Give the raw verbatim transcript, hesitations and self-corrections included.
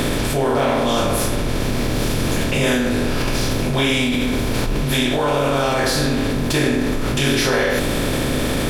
for about a month. And we, the oral antibiotics didn't, didn't do the trick.